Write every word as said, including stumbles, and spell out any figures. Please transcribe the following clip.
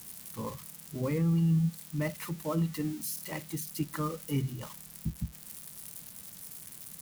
the Wyoming Metropolitan Statistical Area.